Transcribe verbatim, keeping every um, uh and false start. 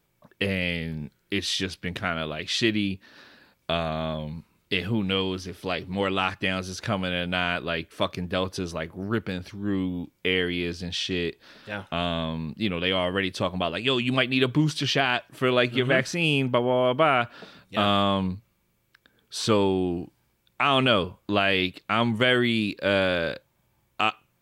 and it's just been kind of like shitty. Um, and who knows if like more lockdowns is coming or not. Like fucking Delta's like ripping through areas and shit. Yeah. Um, you know, they already talking about like, yo, you might need a booster shot for like your mm-hmm. vaccine, blah, blah, blah, blah. Yeah. Um, so I don't know. Like I'm very, uh, I,